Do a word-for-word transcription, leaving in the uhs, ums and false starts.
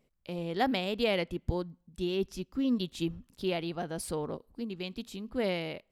e la media era tipo dieci quindici chi arriva da solo, quindi venticinque